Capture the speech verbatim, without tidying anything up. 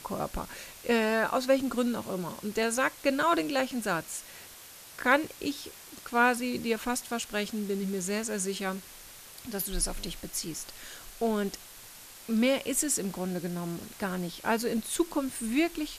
Körper. Äh, aus welchen Gründen auch immer. Und der sagt genau den gleichen Satz. Kann ich quasi dir fast versprechen, bin ich mir sehr, sehr sicher, dass du das auf dich beziehst. Und mehr ist es im Grunde genommen gar nicht. Also in Zukunft wirklich